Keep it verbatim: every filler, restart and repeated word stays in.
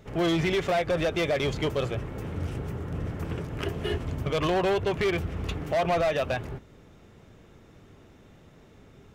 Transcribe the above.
वो easily fly कर जाती है गाड़ी उसके ऊपर से। अगर लोड हो तो फिर और मज़ा आ जाता है।